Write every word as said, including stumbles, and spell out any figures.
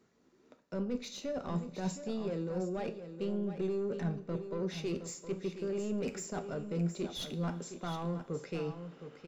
A mixture of dusty yellow, white, pink, blue and purple shades typically makes up a vintage style bouquet.